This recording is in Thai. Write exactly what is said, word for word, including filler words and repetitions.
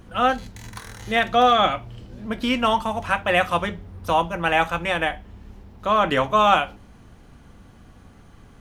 เออเนี่ยก็เมื่อกี้น้องเขาก็พักไปแล้วเขาไปซ้อมกันมาแล้วครับเนี่ยเนี่ยก็เดี๋ยวก็